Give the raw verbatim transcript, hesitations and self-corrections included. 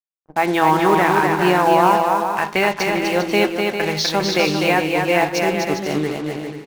Baina onura handiagoa ateratzen diote presondegiak kudeatzen dutenen.